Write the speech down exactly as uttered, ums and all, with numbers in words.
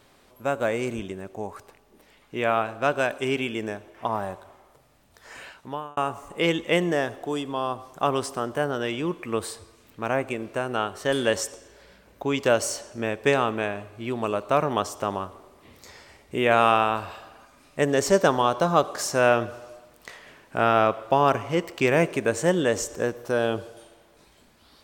väga eriline koht ja väga eriline aeg. Ma enne, kui ma alustan tänane jutlus, ma räägin täna sellest, kuidas me peame Jumalat armastama. Ja enne seda ma tahaks paar hetki rääkida sellest, et